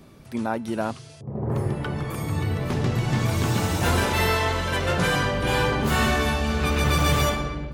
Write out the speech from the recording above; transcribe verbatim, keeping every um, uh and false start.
την Άγκυρα.